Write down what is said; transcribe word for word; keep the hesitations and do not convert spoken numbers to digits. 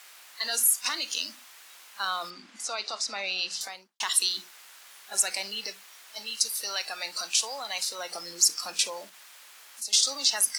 And I was panicking. Um, so I talked to my friend Kathy. I was like, I need a, I need to feel like I'm in control, and I feel like I'm losing control. So she told me she has a